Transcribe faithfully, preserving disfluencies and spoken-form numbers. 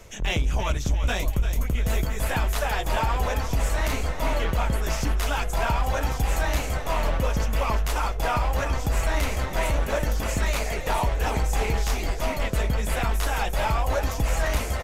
Ain't hard as you think. We can take this outside, dawg. What is you saying? We can box and shoot clocks, dawg. What is you saying? I'ma bust you off top, dawg. What is you saying? Man, what is you saying? Hey, dawg, we ain't saying shit. We can take this outside, dawg. What is you saying?